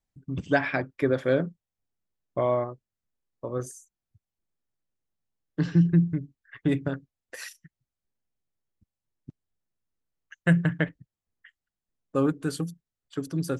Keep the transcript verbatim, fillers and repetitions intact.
بتضحك كده، فاهم؟ اه. فبس. طب انت شفت شفت